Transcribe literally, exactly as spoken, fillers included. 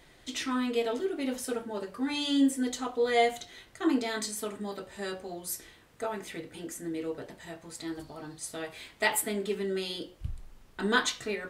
To try and get a little bit of sort of more the greens in the top left, coming down to sort of more the purples, going through the pinks in the middle, but the purples down the bottom. So that's then given me a much clearer